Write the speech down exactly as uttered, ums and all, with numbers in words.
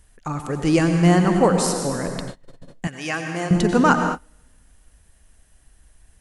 offered the young man a horse for it, and the young man took him up.